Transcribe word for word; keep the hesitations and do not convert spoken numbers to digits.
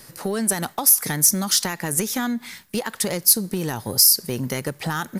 Polen seine Ostgrenzen noch stärker sichern, wie aktuell zu Belarus, wegen der geplanten